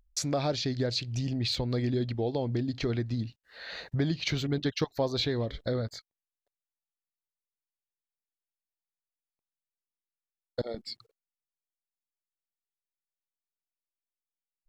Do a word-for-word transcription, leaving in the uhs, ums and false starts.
aslında her şey gerçek değilmiş sonuna geliyor gibi oldu ama belli ki öyle değil. Belli ki çözümlenecek çok fazla şey var. Evet. Evet.